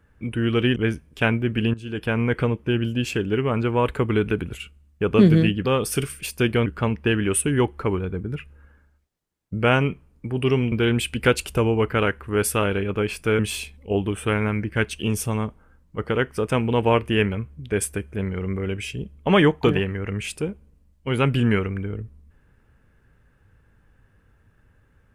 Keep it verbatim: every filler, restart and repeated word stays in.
duyuları ve kendi bilinciyle kendine kanıtlayabildiği şeyleri bence var kabul edebilir. Ya da hı hı. dediği gibi sırf işte gönül kanıtlayabiliyorsa yok kabul edebilir. Ben bu durum verilmiş birkaç kitaba bakarak vesaire ya da işte olduğu söylenen birkaç insana bakarak zaten buna var diyemem. Desteklemiyorum böyle bir şeyi. Ama yok da evet. diyemiyorum işte. O yüzden bilmiyorum diyorum.